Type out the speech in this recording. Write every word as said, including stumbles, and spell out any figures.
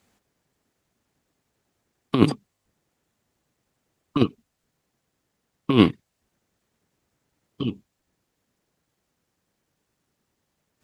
嗯嗯嗯嗯。